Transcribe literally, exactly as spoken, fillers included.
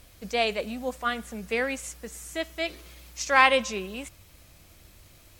today that you will find some very specific strategies